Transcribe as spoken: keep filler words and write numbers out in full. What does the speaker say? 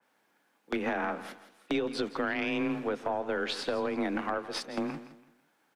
We have fields of grain with all their sowing and harvesting.